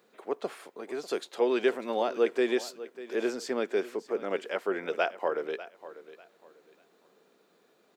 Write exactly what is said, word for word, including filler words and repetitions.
What the f- like? This looks totally different than the la- like they just. It doesn't seem like they put that much effort into that part of it.